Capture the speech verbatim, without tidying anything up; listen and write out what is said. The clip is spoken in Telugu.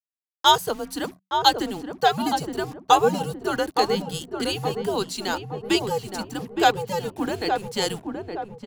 ఆ సంవత్సరం అతను తమిళ చిత్రం అవళూరు తొడర్కథైకి రీమేక్ గా వచ్చిన బెంగాలీ చిత్రం కబితాలో కూడా నటించారు.